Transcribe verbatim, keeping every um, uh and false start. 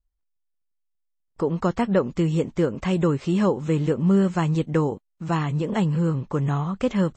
Cũng có tác động từ hiện tượng thay đổi khí hậu về lượng mưa và nhiệt độ, và những ảnh hưởng của nó kết hợp